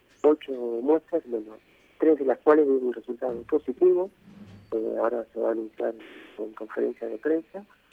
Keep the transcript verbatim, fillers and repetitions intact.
ocho muestras, bueno, tres de las cuales dieron un resultado positivo. Eh, ahora se va a anunciar en conferencia de prensa.